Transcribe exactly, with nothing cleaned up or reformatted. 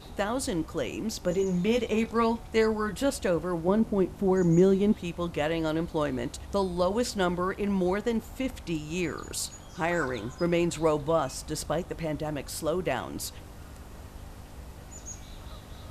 thousand claims, but in mid-April, there were just over one point four million people getting unemployment, the lowest number in more than fifty years. Hiring remains robust despite the pandemic slowdowns.